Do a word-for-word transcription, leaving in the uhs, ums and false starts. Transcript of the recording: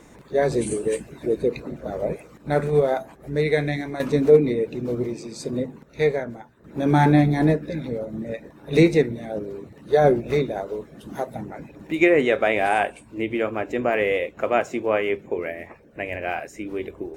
ရစေလိုတဲ့ရွေးချက်ဖြစ်ပါပါတယ်နောက်တစ်ခုကအမေရိကန်နိုင်ငံမှာကျင့်သုံးနေတဲ့ဒီမိုကရေစီစနစ်ထဲကမှမြန်မာနိုင်ငံနဲ့တင့်လျော်နဲ့အလေးချက်များကိုရယူလေ့လာဖို့အပ်တမ်းပါတယ်ပြီးခဲ့တဲ့ရက်ပိုင်းကနေပြီးတော့မှကျင်းပတဲ့ကမ္ဘာ့စီးပွားရေးဖိုရမ်နိုင်ငံတကာအစည်းအဝေးတစ်ခု